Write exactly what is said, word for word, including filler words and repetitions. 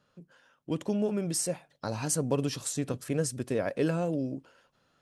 وتكون مؤمن بالسحر على حسب برضو شخصيتك. في ناس بتعقلها